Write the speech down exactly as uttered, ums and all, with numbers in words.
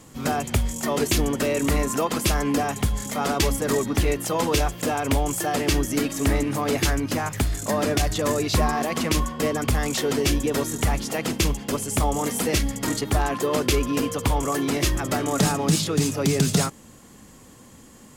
ور تابستون قرمز لاک و صندل فقط واسه رول بود کتاب و دفتر مام سر موزیک تو منهای همکف آره بچه های شهرکمون دلم تنگ شده دیگه واسه تک تکتون واسه سامان سه کوچه فردا بگیری تا کامرانیه اول ما روانی شدیم تا یه روز جمع